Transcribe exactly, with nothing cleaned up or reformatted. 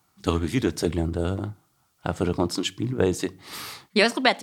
Da habe ich viel dazu gelernt, auch von der ganzen Spielweise. Ja, Roberto,